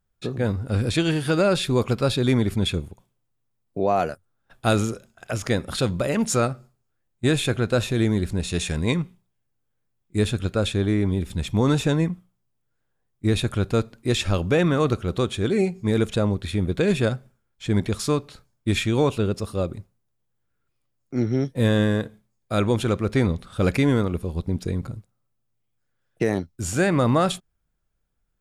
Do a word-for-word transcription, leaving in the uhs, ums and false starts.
כן, השיר הכי חדש הוא הקלטה שלי מלפני שבוע. וואלה. אז, אז כן, עכשיו באמצע יש הקלטה שלי מלפני שש שנים, יש הקלטה שלי מלפני שמונה שנים, יש הקלטות, יש הרבה מאוד הקלטות שלי מ-אלף תשע מאות תשעים ותשע שמתייחסות ישירות לרצח רבין. Mm-hmm. האלבום של הפלטינות, חלקים ממנו לפחות נמצאים כאן. כן. זה ממש